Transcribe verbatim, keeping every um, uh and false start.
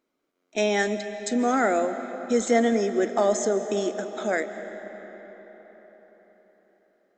And tomorrow his enemy would also be apart.